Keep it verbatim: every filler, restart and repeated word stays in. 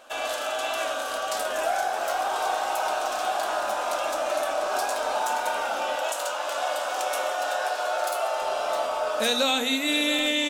الهی